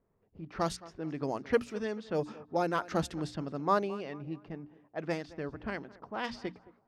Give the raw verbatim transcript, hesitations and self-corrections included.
He trusts them to go on trips with him, so why not trust him with some of the money, and he can advance their retirements. Classic